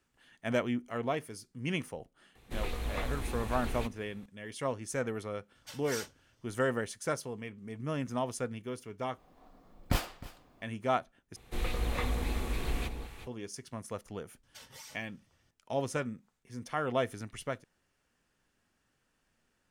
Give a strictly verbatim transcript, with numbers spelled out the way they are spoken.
and that we our life is meaningful. You know, I heard from Aaron Feldman today in, in Eretz Yisrael. He said there was a lawyer who was very, very successful and made made millions, and all of a sudden he goes to a doctor and he got this only has six months left to live, and all of a sudden his entire life is in perspective.